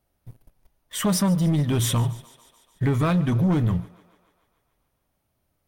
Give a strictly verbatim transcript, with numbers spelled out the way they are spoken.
soixante-dix mille deux cents le Val de Gouhenans